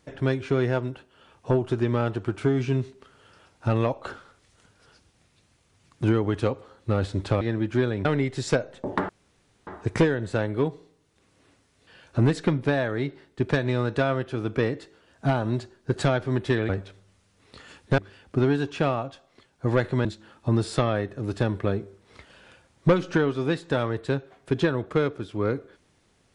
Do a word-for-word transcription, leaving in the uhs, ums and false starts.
To make sure you haven't halted the amount of protrusion, and lock the drill bit up nice and tight. You're going to be drilling. Now we need to set the clearance angle, and this can vary depending on the diameter of the bit and the type of material. Now, but there is a chart of recommends on the side of the template. Most drills of this diameter for general purpose work